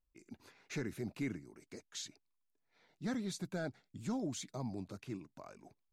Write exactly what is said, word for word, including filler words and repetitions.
Sheriffin kirjuri keksi. Järjestetään jousiammuntakilpailu.